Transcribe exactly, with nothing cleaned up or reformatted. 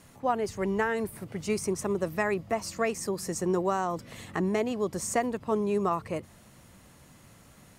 One is renowned for producing some of the very best racehorses in the world, and many will descend upon Newmarket.